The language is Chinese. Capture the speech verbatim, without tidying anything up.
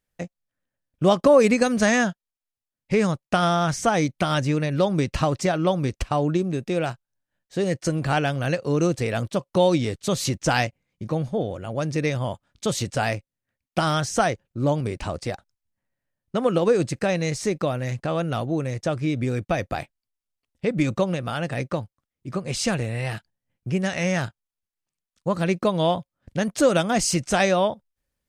哎，偌个月你敢知影？迄吼打晒打肉呢，拢未偷食，拢未偷啉就对啦。所以呢，庄卡人来咧学到济人做故意做实在，伊讲好，那阮这个吼做实在，打晒拢未偷食。那么落尾有一届呢，细个呢，甲阮老母呢走去庙里拜拜。迄庙公呢，马上甲伊讲，伊讲会少年的啊，囡仔个啊，我甲你讲哦，咱做人爱实在哦。